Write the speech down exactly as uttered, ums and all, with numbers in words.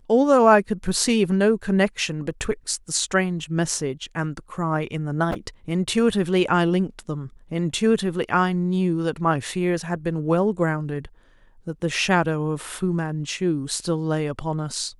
Although I could perceive no connection betwixt the strange message and the cry in the night, intuitively I linked them. Intuitively I knew that my fears had been well grounded, that the shadow of Fu Manchu still lay upon us.